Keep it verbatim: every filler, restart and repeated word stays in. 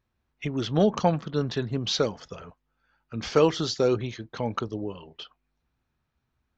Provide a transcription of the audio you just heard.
He was more confident in himself, though, and felt as though he could conquer the world.